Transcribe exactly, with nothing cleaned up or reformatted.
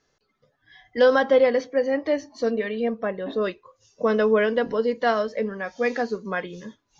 Los materiales presentes son de origen Paleozoico, cuando fueron depositados en una cuenca submarina.